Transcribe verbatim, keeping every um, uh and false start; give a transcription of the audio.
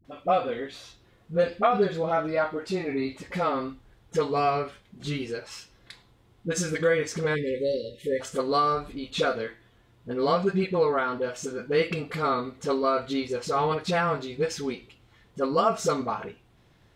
of others, then others will have the opportunity to come to love Jesus. This is the greatest commandment of all, it's to love each other and love the people around us so that they can come to love Jesus. So I want to challenge you this week to love somebody.